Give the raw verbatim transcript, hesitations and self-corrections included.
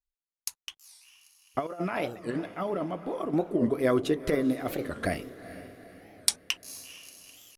Aora Nile en aora mabor mokwongo e aoche te ne Afrika kae.